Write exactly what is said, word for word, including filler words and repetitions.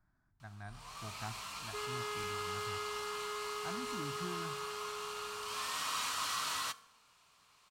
ดังนั้นโฟกัสและเลือกตัวดูนะครับอันที่สี่คือ